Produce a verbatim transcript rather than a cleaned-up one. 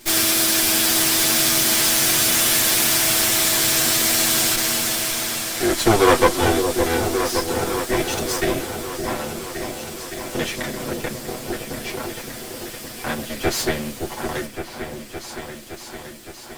It's all that I've got more for H T C, Michigan, again, and you just seen, I just seen, just seen, just seen, just seen.